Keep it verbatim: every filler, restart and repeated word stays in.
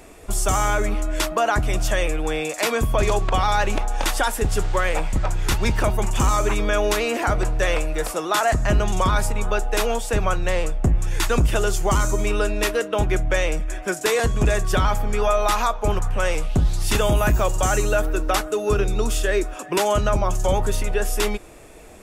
I'm sorry, but I can't change. We ain't aiming for your body. Shots hit your brain. We come from poverty, man, we ain't have a thing. It's a lot of animosity, but they won't say my name. Them killers rock with me, little nigga, don't get banged. Cause they'll do that job for me while I hop on the plane. She don't like her body, left the doctor with a new shape. Blowing up my phone cause she just see me.